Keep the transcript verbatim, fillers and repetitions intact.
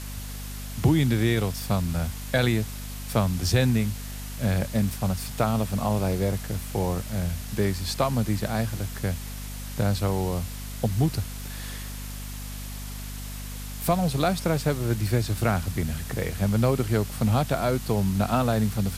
boeiende wereld van uh, Elliot, van de zending uh, en van het vertalen van allerlei werken voor uh, deze stammen die ze eigenlijk uh, daar zo uh, ontmoeten. Van onze luisteraars hebben we diverse vragen binnengekregen. En we nodigen je ook van harte uit om naar aanleiding van de